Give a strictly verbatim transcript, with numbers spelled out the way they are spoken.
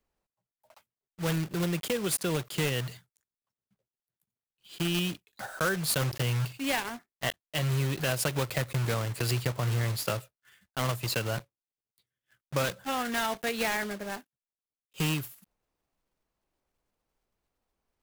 when when the kid was still a kid, he heard something. Yeah. And, and he that's like what kept him going, because he kept on hearing stuff. I don't know if he said that. But oh no, but yeah, I remember that. He